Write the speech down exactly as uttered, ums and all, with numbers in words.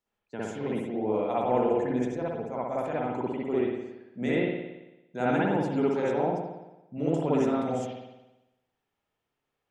Bien sûr, il faut avoir le recul nécessaire pour ne pas faire un copier-coller. Mais la manière dont il le présente montre les intentions.